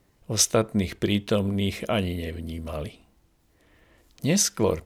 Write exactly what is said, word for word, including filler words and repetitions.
Ostatných prítomných ani nevnímali. Neskôr